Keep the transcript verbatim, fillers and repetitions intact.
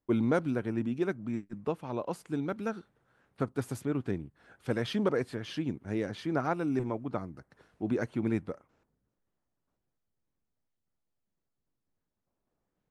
والمبلغ اللي بيجي لك بيتضاف على اصل المبلغ، فبتستثمره تاني. فال عشرين ما بقتش عشرين، هي عشرين على اللي موجود عندك، وبيأكيوميليت بقى.